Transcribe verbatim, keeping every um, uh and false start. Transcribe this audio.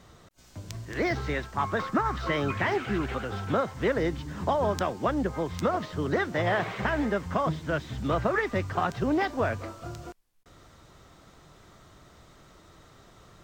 This is Papa Smurf saying thank you for the Smurf Village, all the wonderful Smurfs who live there, and of course the Smurferific Cartoon Network.